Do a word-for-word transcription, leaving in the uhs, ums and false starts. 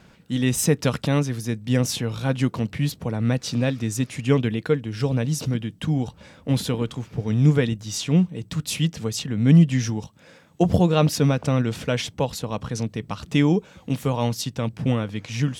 Il est sept heures quinze et vous êtes bien sur Radio Campus pour la matinale des étudiants de l'école de journalisme de Tours. On se retrouve pour une nouvelle édition et tout de suite, voici le menu du jour. Au programme ce matin, le Flash Sport sera présenté par Théo. On fera ensuite un point avec Jules